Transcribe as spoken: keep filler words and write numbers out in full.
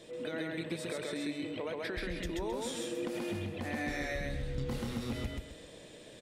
Going to be discussing electrician tools and